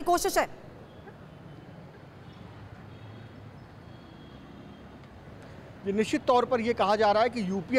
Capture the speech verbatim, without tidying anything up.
कोशिश है। निश्चित तौर पर यह कहा जा रहा है कि यूपीए